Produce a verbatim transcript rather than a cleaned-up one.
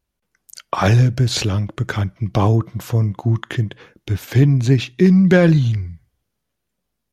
Alle bislang bekannten Bauten von Gutkind befinden sich in Berlin.